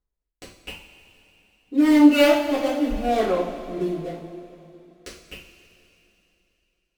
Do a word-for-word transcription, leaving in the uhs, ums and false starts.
Nyinge kata kihero liga.